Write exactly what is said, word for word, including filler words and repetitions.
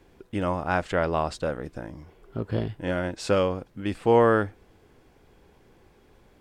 you know, after I lost everything. Okay. Yeah. Right? So before,